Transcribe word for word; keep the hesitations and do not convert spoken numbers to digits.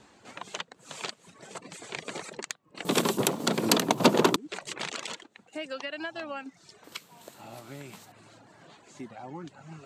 Okay, go get another one. All right. See that one?